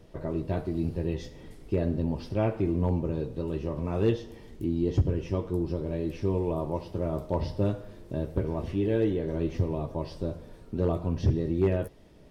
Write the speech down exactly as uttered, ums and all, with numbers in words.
La qualitat i l'interès que han demostrat i el nombre de les jornades, i és per això que us agraeixo la vostra aposta per la Fira i agraeixo l'aposta de la Conselleria.